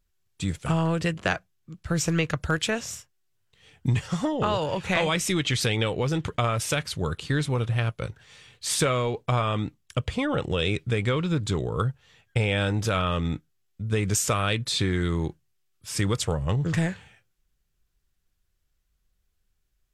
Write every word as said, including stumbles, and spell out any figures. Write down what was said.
do you think? Oh, did that person make a purchase? No. Oh, okay. Oh, I see what you're saying. No, it wasn't uh, sex work. Here's what had happened. So um, apparently they go to the door and um, they decide to see what's wrong. Okay.